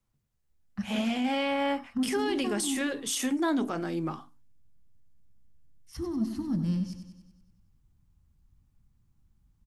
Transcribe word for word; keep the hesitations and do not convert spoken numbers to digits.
へえ、まあ、きゅうりがそれがもう、旬、旬なのかな、今。そうそうね。